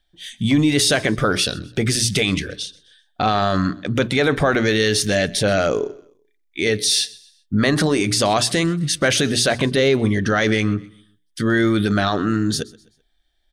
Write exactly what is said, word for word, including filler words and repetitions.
you need a second person because it's dangerous. Um, but the other part of it is that uh, it's mentally exhausting, especially the second day when you're driving through the mountains